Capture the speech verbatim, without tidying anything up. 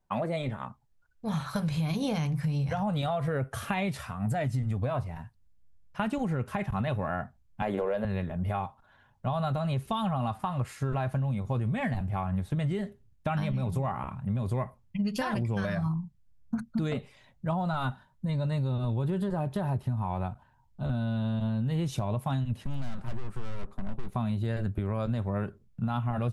块钱一场。哇，很便宜哎，你可以。然后你要是开场再进就不要钱，他就是开场那会儿，哎，有人在那里联票，然后呢，等你放上了，放个十来分钟以后就没人联票了，你就随便进。当然你也没有座啊，你没有座，你这样无所谓啊。对，然后呢，那个那个，我觉得这还这还挺好的。嗯、那些小的放映厅呢，它就是可能会放一些，比如说那会儿男孩儿都